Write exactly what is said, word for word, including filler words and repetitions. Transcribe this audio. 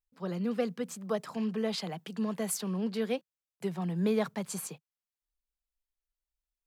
pour la nouvelle petite boîte ronde blush à la pigmentation longue durée devant le meilleur pâtissier.